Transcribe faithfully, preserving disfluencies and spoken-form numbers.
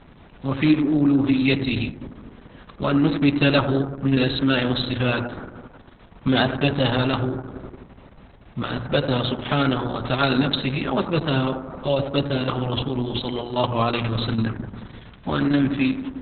وفي ألوهيته، وأن نثبت له من الأسماء والصفات ما أثبتها له ما أثبتها سبحانه وتعالى نفسه أو أثبتها, أو أثبتها له رسوله صلى الله عليه وسلم، وأن ننفي